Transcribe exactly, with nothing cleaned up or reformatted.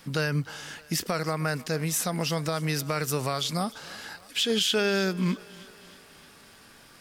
i z parlamentem, i z samorządami jest bardzo ważna. Przecież